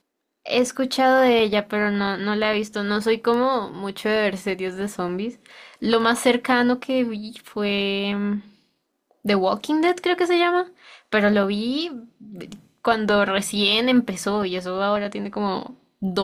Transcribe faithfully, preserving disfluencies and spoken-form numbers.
He escuchado de ella, pero no, no la he visto. No soy como mucho de ver series de zombies. Lo más cercano que vi fue mm, The Walking Dead, creo que se llama. Pero lo vi cuando recién empezó y eso ahora tiene como